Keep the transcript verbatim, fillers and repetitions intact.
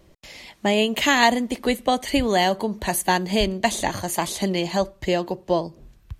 Mae ein car yn digwydd bod rhywle o gwmpas fan hyn bellach os all hynny helpu o gwbl.